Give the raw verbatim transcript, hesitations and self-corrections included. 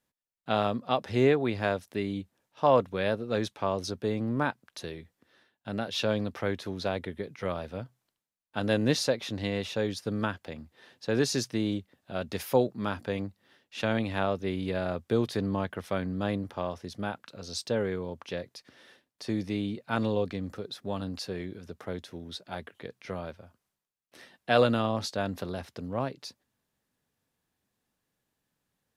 Um, up here we have the hardware that those paths are being mapped to, and that's showing the Pro Tools aggregate driver. And then this section here shows the mapping. So this is the uh, default mapping, showing how the uh, built-in microphone main path is mapped as a stereo object to the analog inputs one and two of the Pro Tools aggregate driver. L and R stand for left and right.